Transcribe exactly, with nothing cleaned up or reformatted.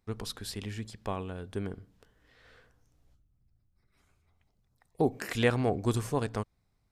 parce que c'est les jeux qui parlent d'eux-mêmes. Oh, clairement, God of War est un